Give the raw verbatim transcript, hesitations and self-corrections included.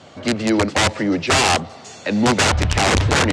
give you and offer you a job and move out to California.